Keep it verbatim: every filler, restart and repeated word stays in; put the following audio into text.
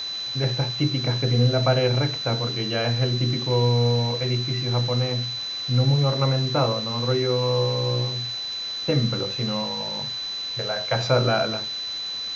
de estas típicas que tienen la pared recta, porque ya es el típico edificio japonés, no muy ornamentado, no rollo templo, sino que la casa, la, la